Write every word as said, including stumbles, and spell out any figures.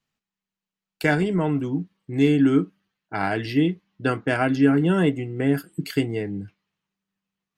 Karim Andou naît le à Alger d'un père algérien et d'une mère ukrainienne.